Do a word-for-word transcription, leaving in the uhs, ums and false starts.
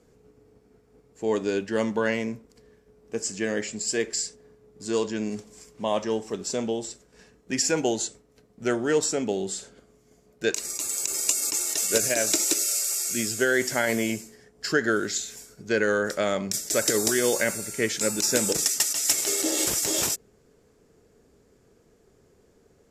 for the drum brain. That's the Generation six Zildjian module for the cymbals. These cymbals, they're real cymbals that that have these very tiny triggers that are um, it's like a real amplification of the cymbal.